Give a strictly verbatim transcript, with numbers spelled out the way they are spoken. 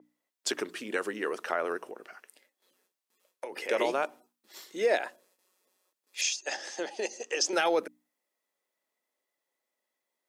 to compete every year with Kyler at quarterback. Okay. Got all that? Yeah. Isn't that what